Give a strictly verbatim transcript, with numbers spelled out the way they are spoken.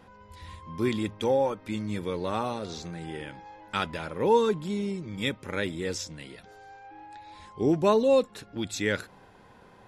Были топи невылазные, а дороги непроездные. У болот у тех